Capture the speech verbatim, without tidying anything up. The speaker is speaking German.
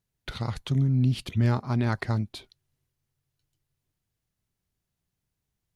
Betrachtungen nicht mehr anerkannt.